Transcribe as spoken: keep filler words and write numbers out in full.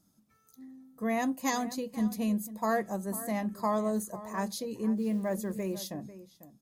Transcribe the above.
Graham County contains part of the San Carlos Apache Indian Reservation.